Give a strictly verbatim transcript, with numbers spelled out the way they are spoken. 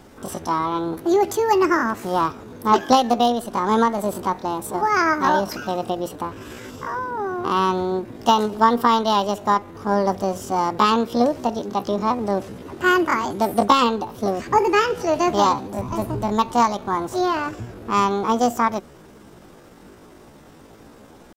And you were two and a half? Yeah. I played the babysitter. My mother's a sitar player, so wow. I used to play the babysitter. Oh. And then one fine day I just got hold of this uh, band flute that you, that you have. The Panpipe? The, the band flute. Oh, the band flute, okay. Yeah, the, the, the metallic ones. Yeah. And I just started